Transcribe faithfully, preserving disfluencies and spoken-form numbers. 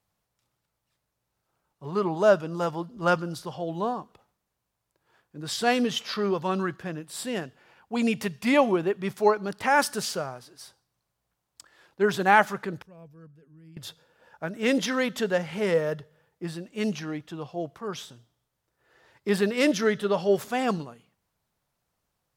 A little leaven leavens the whole lump. And the same is true of unrepentant sin. We need to deal with it before it metastasizes. There's an African proverb that reads, an injury to the head is an injury to the whole person, is an injury to the whole family.